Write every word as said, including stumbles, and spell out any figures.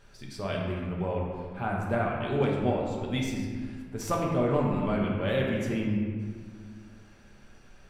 It's exciting league in the world, hands down. It always was, but this is there's something going on at the moment where every team